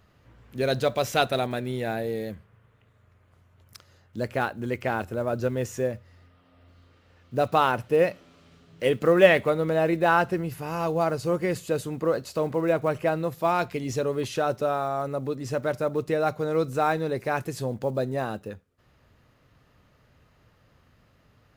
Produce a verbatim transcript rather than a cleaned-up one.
Gli era già passata la mania e... Le ca delle carte, le aveva già messe da parte. E il problema è quando me la ridate mi fa, ah, guarda, solo che è successo un pro c'è stato un problema qualche anno fa che gli si è rovesciata, una gli si è aperta una bottiglia d'acqua nello zaino e le carte si sono un po' bagnate.